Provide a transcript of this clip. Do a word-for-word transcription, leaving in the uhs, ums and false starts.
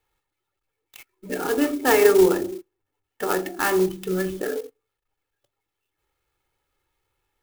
The other side of what? Thought Alice to herself.